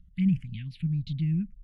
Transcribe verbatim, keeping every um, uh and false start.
Anything else for me to do?